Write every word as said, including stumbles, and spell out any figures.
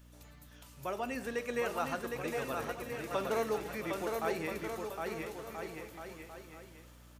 बड़वानी जिले के लिए राहत के लिए पंद्रह लोगों की रिपोर्ट आई है रिपोर्ट आई है आई है आई है